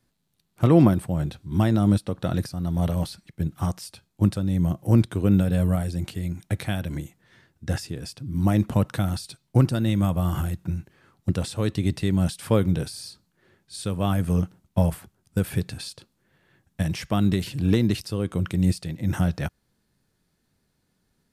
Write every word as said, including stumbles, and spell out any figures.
Hallo mein Freund, mein Name ist Doktor Alexander Madaus. Ich bin Arzt, Unternehmer und Gründer der Rising King Academy. Das hier ist mein Podcast Unternehmerwahrheiten und das heutige Thema ist folgendes: Survival of the Fittest. Entspann dich, lehn dich zurück und genieß den Inhalt der